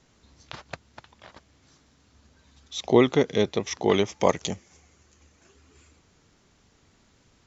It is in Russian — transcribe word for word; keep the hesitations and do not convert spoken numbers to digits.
сколько это в школе в парке